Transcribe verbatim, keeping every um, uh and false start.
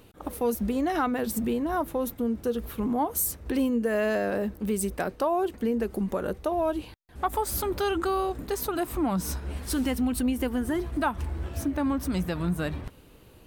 A fost bine, a mers bine, a fost un târg frumos, plin de vizitatori, plin de cumpărători. A fost un târg destul de frumos. Sunteți mulțumiți de vânzări? Da, suntem mulțumiți de vânzări.